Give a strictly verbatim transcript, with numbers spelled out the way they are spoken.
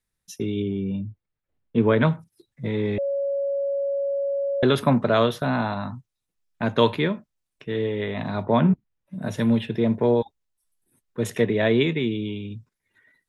Sí, y bueno, los comprados a, a Tokio, que a Japón. Hace mucho tiempo pues quería ir y